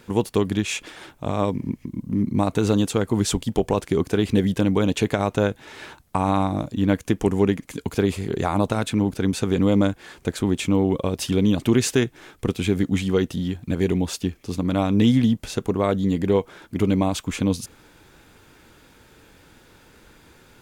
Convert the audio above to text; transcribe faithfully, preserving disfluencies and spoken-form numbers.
Od to, když uh, máte za něco jako vysoký poplatky, o kterých nevíte nebo je nečekáte, a jinak ty podvody, o kterých já natáčím nebo kterým se věnujeme, tak jsou většinou cílený na turisty, protože využívají té nevědomosti. To znamená, nejlíp se podvádí někdo, kdo nemá zkušenost.